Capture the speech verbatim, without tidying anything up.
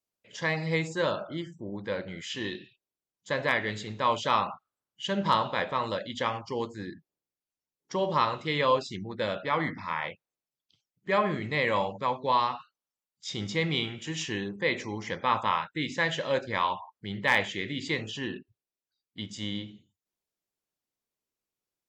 穿黑色衣服的女士站在人行道上，身旁摆放了一张桌子，桌旁贴有醒目的标语牌，标语内容包括请签名支持废除选罢法第三十二条明代学历限制，以及